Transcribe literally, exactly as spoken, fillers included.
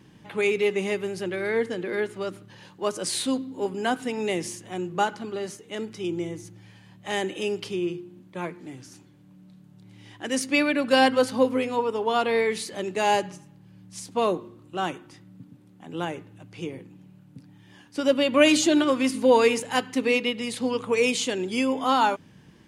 Created the heavens and the earth, and the earth was, was a soup of nothingness and bottomless emptiness and inky darkness. And the Spirit of God was hovering over the waters, and God spoke, light, and light appeared. So the vibration of his voice activated his whole creation. You are